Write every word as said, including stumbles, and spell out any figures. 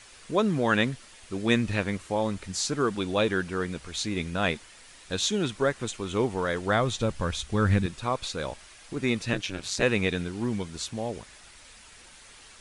One morning, the wind having fallen considerably lighter during the preceding night, as soon as breakfast was over I roused up our square-headed topsail, with the intention of setting it in the room of the small one.